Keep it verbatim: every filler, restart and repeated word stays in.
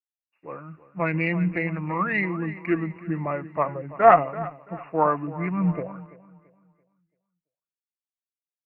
where my name, Dana Marie, was given to me by my dad before I was even born.